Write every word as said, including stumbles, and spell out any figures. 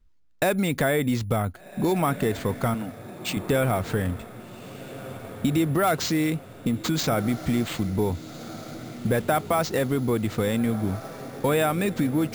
Help me carry dis bag go market for Kano, she tell her friend. E dey brag say him too sabi play football, better pass everybody for Enugu. Oya make we go